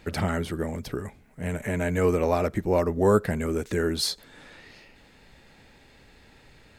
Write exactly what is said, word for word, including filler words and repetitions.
times we're going through. And and I know that a lot of people are out of work. I know that there's